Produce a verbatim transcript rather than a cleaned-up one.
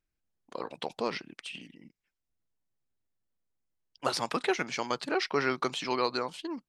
Bah, j'entends pas, j'ai des petits. Bah, c'est un podcast, je me suis en matelas, quoi, je- comme si je regardais un film.